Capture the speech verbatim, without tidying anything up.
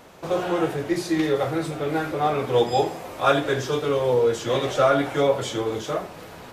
Αυτό έχουμε οριοθετήσει ο καθένας με τον ένα ή τον άλλον τρόπο, άλλοι περισσότερο αισιόδοξα, άλλοι πιο απαισιόδοξα.